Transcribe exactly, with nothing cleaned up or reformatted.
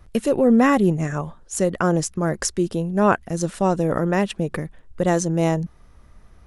"If it were Mattie now," said honest Mark, speaking not as a father or matchmaker, but as a man.